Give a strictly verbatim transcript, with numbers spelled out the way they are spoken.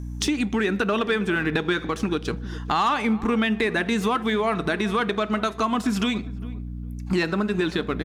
చి ఇప్పుడు ఎంత డెవలప్ అయ్యాం చూడండి, డెబ్బై ఒక్క పర్సెంట్కి వచ్చాం. ఆ ఇంప్రూవ్మెంటే, that is what we want, that is what department of commerce is doing. ఇది ఎంతమందికి తెలిసి చెప్పండి.